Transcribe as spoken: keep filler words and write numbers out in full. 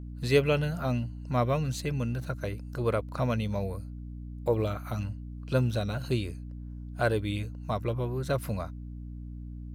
जेब्लानो आं माबा मोनसे मोन्नो थाखाय गोब्राब खामानि मावो, अब्ला आं लोमजाना होयो आरो बेयो माब्लाबाबो जाफुङा।